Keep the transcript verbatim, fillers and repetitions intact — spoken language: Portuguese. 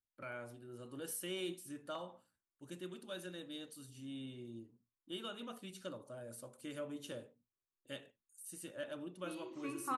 para as meninas adolescentes e tal, porque tem muito mais elementos de. E aí não é nem uma crítica, não, tá? É só porque realmente é. É, se- se- é, é muito mais uma Sim, coisa sim, assim